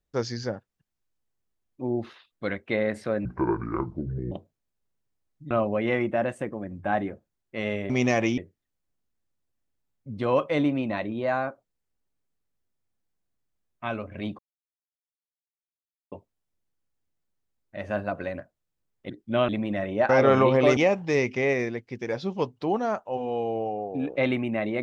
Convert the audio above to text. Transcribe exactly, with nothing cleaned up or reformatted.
Así sea. Uf, pero es que eso entraría como... No, voy a evitar ese comentario. Eh, Minarí. yo eliminaría a los ricos. Esa es la plena. El- No, eliminaría a Pero los los ricos. elegirías de qué? ¿Les quitaría su fortuna o...? Eliminaría